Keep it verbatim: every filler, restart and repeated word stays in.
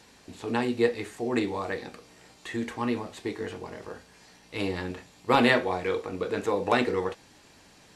And so now you get a forty watt amp, two twenty watt speakers or whatever, and run it wide open, but then throw a blanket over it.